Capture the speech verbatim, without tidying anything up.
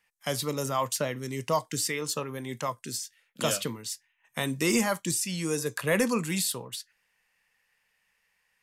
as well as outside when you talk to sales or when you talk to customers. Yeah. And they have to see you as a credible resource.